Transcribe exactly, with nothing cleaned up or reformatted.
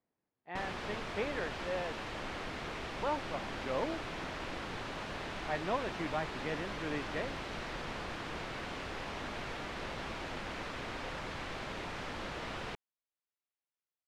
And Saint Peter said, "Welcome, Joe. I know that you'd like to get in through these gates."